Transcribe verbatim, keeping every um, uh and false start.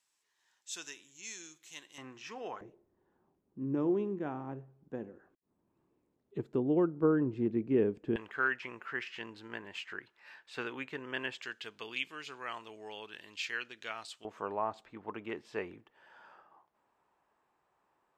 so that you can enjoy knowing God better. If the Lord burdens you to give to Encouraging Christians Ministry so that we can minister to believers around the world and share the gospel for lost people to get saved,